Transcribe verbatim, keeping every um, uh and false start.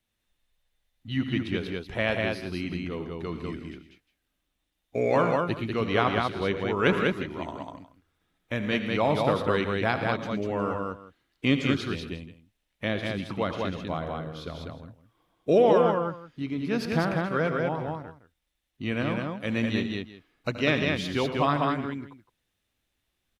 you could just, just pad this lead and go, go, go huge. Or it can go the opposite way, horrifically wrong, and make the All-Star break that much more interesting as to the question of buyer or seller. Or you can just kind of tread water, you know? And then, you, again, you're still pondering